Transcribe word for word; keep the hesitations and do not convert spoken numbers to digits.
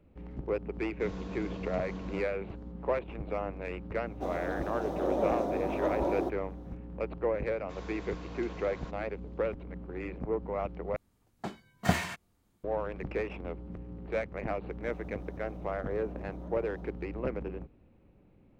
with the B fifty-two strike. He has questions on the gunfire. In order to resolve the issue, I said to him, let's go ahead on the B fifty-two strike tonight if the President agrees, and we'll go out to West. More indication of exactly how significant the gunfire is and whether it could be limited in